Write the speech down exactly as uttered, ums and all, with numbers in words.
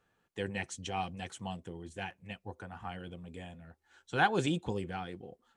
their next job next month, or was that network going to hire them again? Or so that was equally valuable.